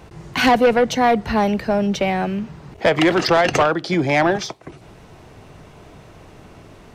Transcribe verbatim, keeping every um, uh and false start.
Have you ever tried pine cone jam? Have you ever tried barbecue hammers?